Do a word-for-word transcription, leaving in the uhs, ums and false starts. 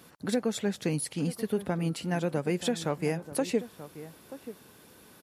Grzegorz Leszczyński, Instytut Pamięci Narodowej w Rzeszowie. Co się